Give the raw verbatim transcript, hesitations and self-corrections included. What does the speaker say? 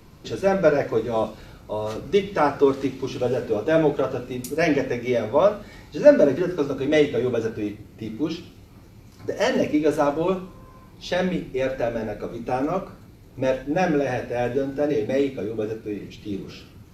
És az emberek, hogy a, a diktátor típusú vezető, a demokrata típus, rengeteg ilyen van, és az emberek vitatkoznak, hogy melyik a jó vezetői típus, de ennek igazából semmi értelme ennek a vitának, mert nem lehet eldönteni, hogy melyik a jó vezetői stílus.